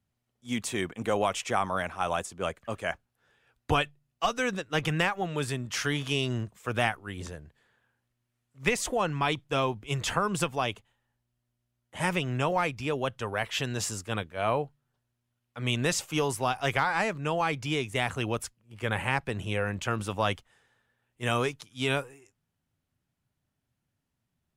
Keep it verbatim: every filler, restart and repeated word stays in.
YouTube and go watch Ja Morant highlights and be like, okay. But other than, like, and that one was intriguing for that reason. This one might, though, in terms of, like, having no idea what direction this is going to go. I mean, this feels like, like I, I have no idea exactly what's going to happen here in terms of, like, you know, it, you know,